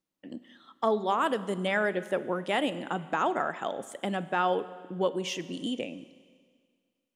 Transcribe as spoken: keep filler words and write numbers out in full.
a lot of the narrative that we're getting about our health and about what we should be eating.